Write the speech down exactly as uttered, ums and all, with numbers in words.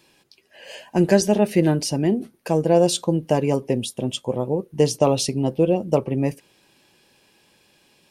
En cas de refinançament, caldrà descomptar-hi el temps transcorregut des de la signatura del primer finançament.